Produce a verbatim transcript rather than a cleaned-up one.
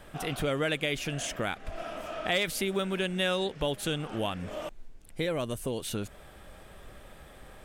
into a relegation scrap. A F C Wimbledon nil, Bolton one. Here are the thoughts of